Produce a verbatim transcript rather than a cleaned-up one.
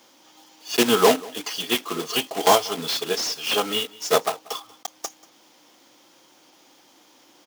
Fénelon écrivait que le vrai courage ne se laisse jamais abattre.